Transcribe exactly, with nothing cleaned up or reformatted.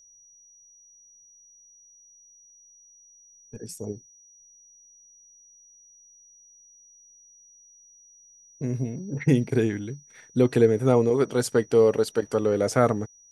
Estoy. Ujú. Increíble. Lo que le meten a uno respecto, respecto a lo de las armas.